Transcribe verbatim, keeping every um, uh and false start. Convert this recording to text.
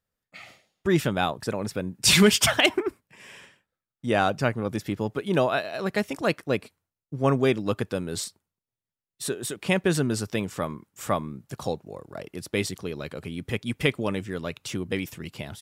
brief him out because I don't want to spend too much time. yeah, talking about these people, but you know, I, like I think like like one way to look at them is so so campism is a thing from from the Cold War, right? It's basically like okay, you pick you pick one of your like two maybe three camps.